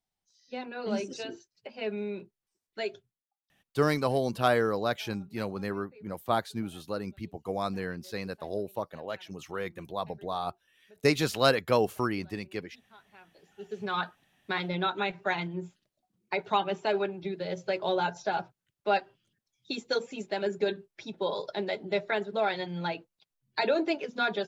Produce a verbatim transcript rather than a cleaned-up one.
Yeah, no, like just him, like during the whole entire election, you know, when they were, you know, Fox News was letting people go on there and saying that the whole fucking election was rigged and blah, blah, blah. They just let it go free and didn't give a shit. This. this is not mine. They're not my friends. I promised I wouldn't do this, like all that stuff. But he still sees them as good people and that they're friends with Lauren. And like, I don't think it's not just